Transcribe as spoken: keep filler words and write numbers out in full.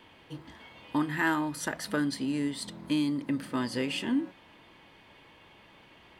on how saxophones are used in improvisation.